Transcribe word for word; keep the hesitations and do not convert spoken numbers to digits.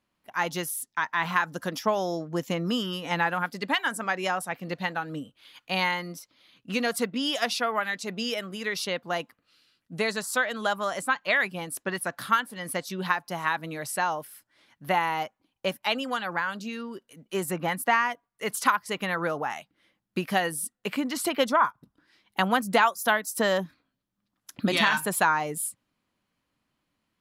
I just, I, I have the control within me and I don't have to depend on somebody else. I can depend on me. And, you know, to be a showrunner, to be in leadership, like there's a certain level, it's not arrogance, but it's a confidence that you have to have in yourself that if anyone around you is against that, it's toxic in a real way because it can just take a drop. And once doubt starts to metastasize,